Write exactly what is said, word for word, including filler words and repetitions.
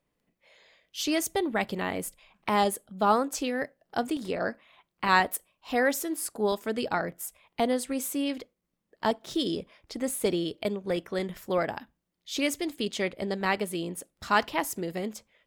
She has been recognized as Volunteer of the Year at Harrison School for the Arts and has received a key to the city in Lakeland, Florida. She has been featured in the magazines Podcast Movement,